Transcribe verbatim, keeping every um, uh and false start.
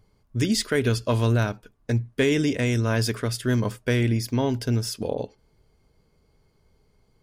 These craters overlap, and Bailey A lies across the rim of Bailey's mountainous wall.